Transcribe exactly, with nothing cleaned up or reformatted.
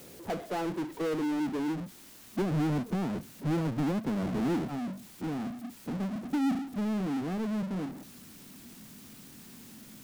touchdowns he scored in one game. Yeah, he had five. He has the record, I believe. Um, yeah. What do you think?